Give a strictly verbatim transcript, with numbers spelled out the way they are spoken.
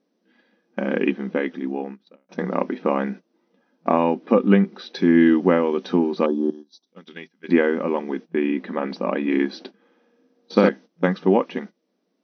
uh, even vaguely warm, so I think that'll be fine. I'll put links to where all the tools I used underneath the video, along with the commands that I used. So, thanks for watching.